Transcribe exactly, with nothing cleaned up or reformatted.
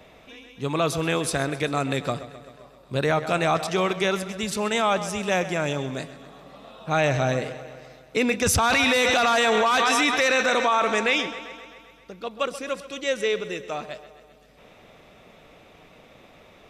जुमला सुने हुसैन के नाने का। मेरे आका ने हाथ जोड़ के अर्ज की, सोने आजजी लेके आया हूं मैं, हाय हाय इनकिसारी लेकर आया हूं, आजजी तेरे दरबार में नहीं। तकब्बर सिर्फ तुझे जेब देता है।